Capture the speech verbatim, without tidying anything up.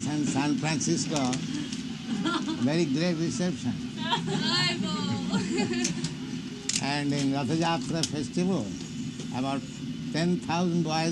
And San Francisco, very great reception. And in Ratha Yatra festival, about ten thousand boys